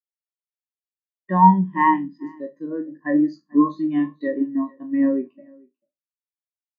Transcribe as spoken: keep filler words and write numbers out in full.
Tom Hanks is the third highest grossing actor in North America.